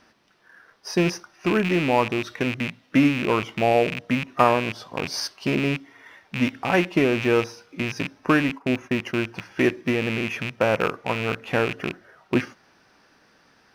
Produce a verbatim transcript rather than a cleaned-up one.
Since three D models can be big or small, big arms or skinny, the I K Adjust is a pretty cool feature to fit the animation better on your character with